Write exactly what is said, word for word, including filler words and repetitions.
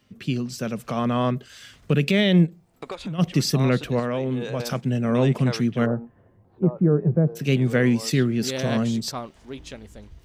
appeals that have gone on. But again, not dissimilar to our own, what's happened in our own country, where if you're investigating very serious yeah, crimes, you can't reach anything.